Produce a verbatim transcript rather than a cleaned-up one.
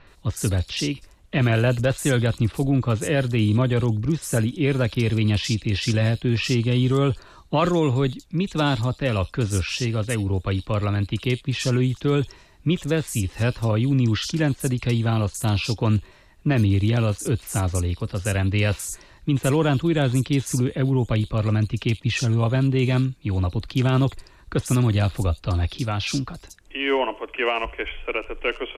a szövetség. Emellett beszélgetni fogunk az erdélyi magyarok brüsszeli érdekérvényesítési lehetőségeiről, arról, hogy mit várhat el a közösség az európai parlamenti képviselőitől, mit veszíthet, ha a június kilencedikei választásokon nem éri el az öt százalékot az er em dé es. Vince Lóránt újrázni készülő európai parlamenti képviselő a vendégem. Jó napot kívánok! Köszönöm, hogy elfogadta a meghívásunkat. Jó napot kívánok, és szeretettel köszönöm